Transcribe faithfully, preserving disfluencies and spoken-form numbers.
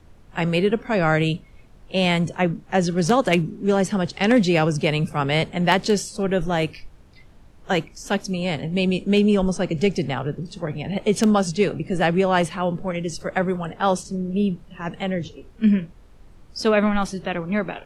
I made it a priority. And I, as a result, I realized how much energy I was getting from it. And that just sort of like, like sucked me in. It made me, made me almost like addicted now to, to working at it. It's a must do because I realized how important it is for everyone else to me have energy. Mm-hmm. So everyone else is better when you're better.